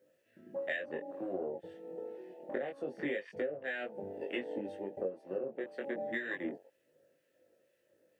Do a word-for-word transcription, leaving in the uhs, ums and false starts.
as it cools. You can also see I still have issues with those little bits of impurities